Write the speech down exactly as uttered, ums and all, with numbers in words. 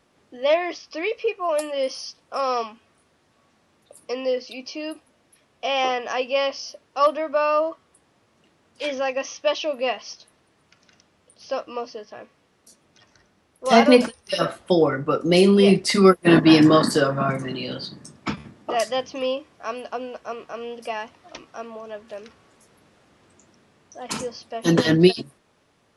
there's three people in this um in this YouTube, and I guess Elderbow is like a special guest. So most of the time. Well, technically we have four, but mainly yeah. two are gonna be in most of our videos. That that's me. I'm I'm I'm I'm the guy. I'm I'm one of them. I feel special. And then me.